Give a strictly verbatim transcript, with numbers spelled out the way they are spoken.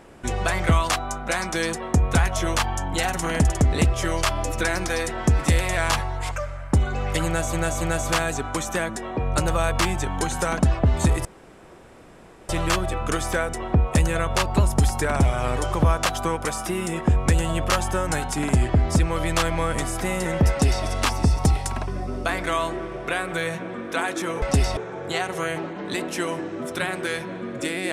Bankroll, бренды, трачу нервы, лечу в тренды, где я? И не нас, не нас, не на связи, пустяк, она в обиде, пусть так. Все эти люди грустят, я не работал спустя рукава, так что прости, меня не просто найти. Всему виной мой инстинкт. Десять из десяти. Bankroll, бренды, трачу десять. Нервы, лечу в тренды, где я?